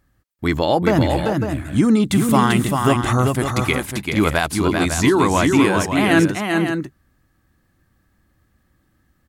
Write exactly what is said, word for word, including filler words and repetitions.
We've all been, We've all been there. there. You need to, you find, need to find the perfect, the perfect gift. gift. You have absolutely, you have absolutely zero, zero ideas, ideas and... and